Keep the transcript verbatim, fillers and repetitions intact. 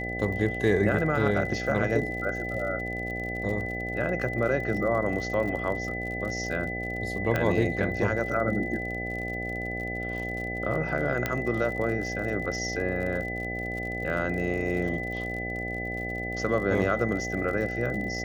طب جبت يعني ما جبت حققتش فيها حاجات مراكز؟ في الاخر بقى. اه يعني كانت مراكز اه على مستوى المحافظة بس يعني. بس برافو يعني عليك كان يعني في طبعا. حاجات اعلى من كده. اه حاجة يعني الحمد لله كويس يعني بس آه، يعني بسبب يعني اه عدم الاستمرارية فيها بس